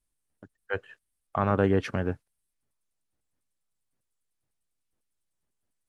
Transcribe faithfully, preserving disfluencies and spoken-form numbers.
Evet. Ana da geçmedi.